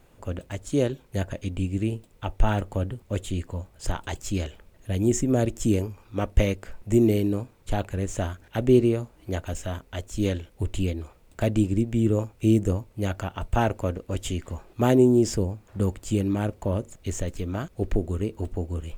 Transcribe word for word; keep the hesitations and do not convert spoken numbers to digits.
kod achiel nyaka e digri apar kod ochiko sa achiel. Ranyisi mar chieng' mapek dhi neno chakre sa abiriyo nyaka sa achiel otieno, ka digri biro idho nyaka apar kod ochiko. Mani nyiso dok chien mar koth e sache ma opogore opogore.